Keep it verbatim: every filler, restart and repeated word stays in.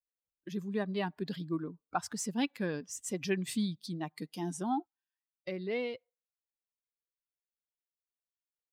j'ai voulu amener un peu de rigolo. Parce que c'est vrai que cette jeune fille qui n'a que quinze ans, elle est